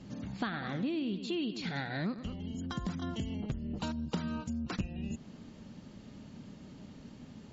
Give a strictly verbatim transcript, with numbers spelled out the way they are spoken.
法律剧场。